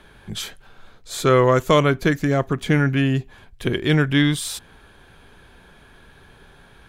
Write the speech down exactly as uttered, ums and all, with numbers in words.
So I thought I'd take the opportunity to introduce